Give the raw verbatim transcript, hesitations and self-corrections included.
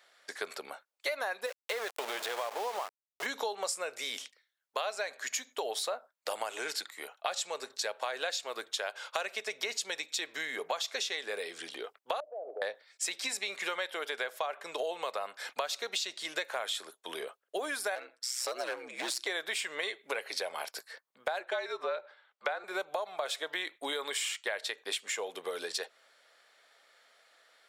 sıkıntı mı? Genelde evet oluyor cevabım ama büyük olmasına değil. Bazen küçük de olsa damarları tıkıyor. Açmadıkça, paylaşmadıkça, harekete geçmedikçe büyüyor. Başka şeylere evriliyor. Bazen de sekiz bin kilometre ötede farkında olmadan başka bir şekilde karşılık buluyor. O yüzden sanırım yüz kere düşünmeyi bırakacağım artık. Berkay'da da bende de bambaşka bir uyanış gerçekleşmiş oldu böylece.